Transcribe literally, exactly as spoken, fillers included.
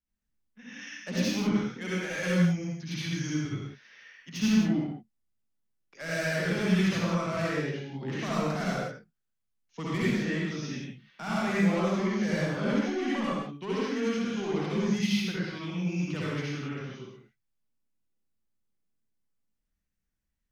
É tipo, era, era muito esquisito. E tipo, é, eu também estava na praia, tipo, eles falam, cara, foi perfeito, assim. Ah, mas embora foi um inferno. Aí eu respondi, mano, dois milhões de pessoas, não existe pessoa no mundo que aguente dois milhões de pessoas.